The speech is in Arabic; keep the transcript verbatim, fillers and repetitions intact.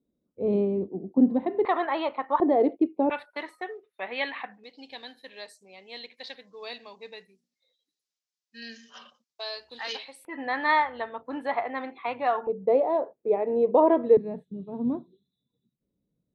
آآ وكنت باحب كمان أي كانت واحدة قريبتي بتعرف ترسم، فهي اللي حببتني كمان في الرسم، يعني هي اللي اكتشفت جوايا الموهبة دي. إمم. فكنت أيوه. باحس إن أنا لمّا أكون زهقانة من حاجة أو متضايقة، يعني باهرب للرسم فاهمة؟